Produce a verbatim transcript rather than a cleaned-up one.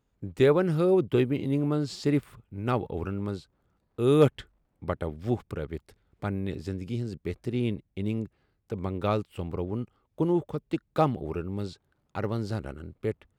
دیون ہٲو دویمہِ اِننگہِ منز صرف نوَ اورن منز أٹھ بٹہ ۄہُ پرٛٲوِتھ پننہِ زِندگی ہٕنٛز بہتریٖن اِننگ تہٕ بنگال ژوٚمرووُن کنۄہ کھۄتہٕ تہِ کم اورن منز ارَونزاہ رنن پیٹھ ۔